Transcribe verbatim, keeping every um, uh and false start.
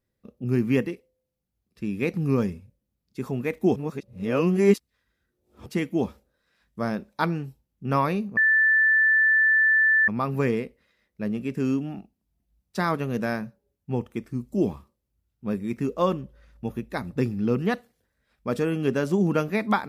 người Việt ấy thì ghét người chứ không ghét của. Nhớ ghét chê của. Và ăn, nói và mang về ấy, là những cái thứ trao cho người ta một cái thứ của, một cái thứ ơn, một cái cảm tình lớn nhất. Và cho nên người ta dù đang ghét bạn